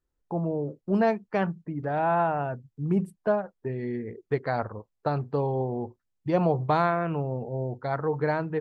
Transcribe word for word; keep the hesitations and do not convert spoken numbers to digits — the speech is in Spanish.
como una cantidad mixta de, de carros, tanto, digamos, van o, o carros grandes